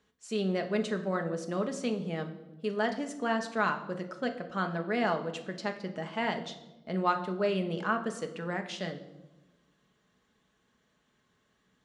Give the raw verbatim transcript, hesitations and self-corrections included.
Seeing that Winterbourne was noticing him, he let his glass drop with a click upon the rail which protected the hedge, and walked away in the opposite direction.